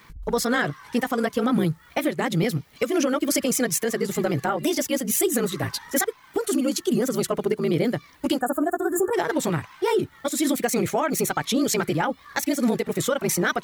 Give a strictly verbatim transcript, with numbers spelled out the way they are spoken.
Ô Bolsonaro, quem tá falando aqui é uma mãe. É verdade mesmo? Eu vi no jornal que você quer ensina a distância desde o fundamental, desde as crianças de seis anos de idade. Você sabe quantos milhões de crianças vão à escola pra poder comer merenda? Porque em casa a família tá toda desempregada, Bolsonaro. E aí? Nossos filhos vão ficar sem uniforme, sem sapatinho, sem material? As crianças não vão ter professora pra ensinar, pra